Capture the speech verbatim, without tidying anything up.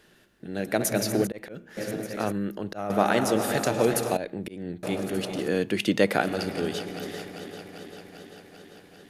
eine ganz, ganz hohe Decke. Ähm, und da war ein so ein fetter Holzbalken, ging, ging durch, die, äh, durch die Decke einmal so durch.